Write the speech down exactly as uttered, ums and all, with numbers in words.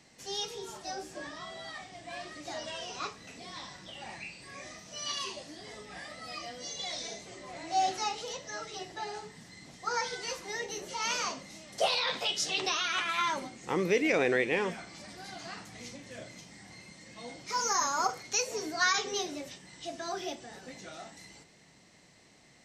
See if he's still singing. There's a hippo, hippo. Well, he just moved his head. Get a picture now. I'm videoing right now. Hello, this is live news of Hippo Hippo.